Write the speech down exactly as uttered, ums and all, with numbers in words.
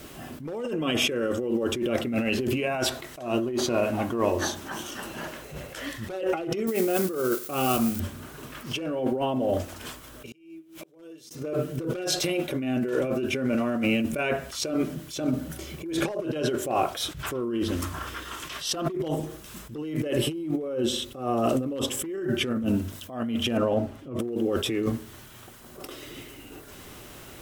More than my share of World War Two documentaries, if you ask uh, Lisa and the girls. But I do remember um, General Rommel. He was the, the best tank commander of the German army. In fact, some some he was called the Desert Fox for a reason. Some people believe that he was uh, the most feared German army general of World War Two.